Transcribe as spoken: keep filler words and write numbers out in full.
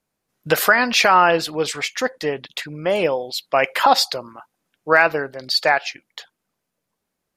The franchise was restricted to males by custom rather than statute.